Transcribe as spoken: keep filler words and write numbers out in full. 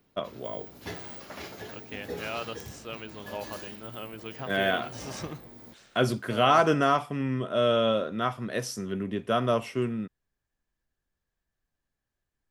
Ah, wow. Okay, ja, das ist irgendwie so ein Raucherding, ne? Irgendwie so Kaffee. Ja, ja. Also gerade nach dem, äh, nach dem Essen, wenn du dir dann da schön